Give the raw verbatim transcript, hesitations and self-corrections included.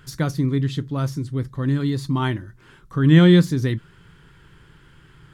discussing leadership lessons with Cornelius Minor. Cornelius is a